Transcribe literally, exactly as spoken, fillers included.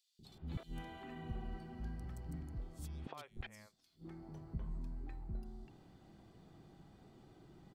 Five pants.